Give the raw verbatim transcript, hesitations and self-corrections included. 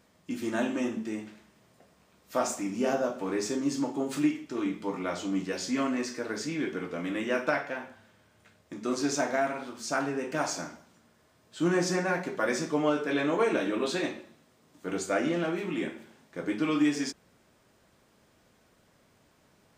Y finalmente, fastidiada por ese mismo conflicto y por las humillaciones que recibe, pero también ella ataca, entonces Agar sale de casa. Es una escena que parece como de telenovela, yo lo sé, pero está ahí en la Biblia, capítulo dieciséis.